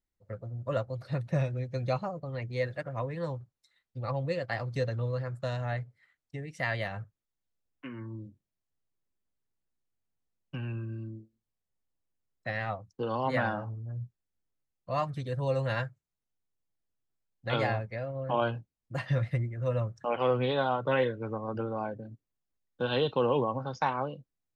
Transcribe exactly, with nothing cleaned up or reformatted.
Rồi con ủa là con hamster con, con chó con này kia rất là phổ biến luôn, nhưng mà ông không biết là tại ông chưa từng nuôi con hamster thôi, chưa biết sao giờ. Ừm, ừm, Sao từ đó bây giờ mà ông, ủa ông chưa chịu thua luôn hả, nãy ừ giờ kiểu thôi chưa chịu thua luôn. thôi thôi tôi nghĩ là tới đây được, được, rồi được rồi tôi thấy câu đố của ông nó sao sao ấy.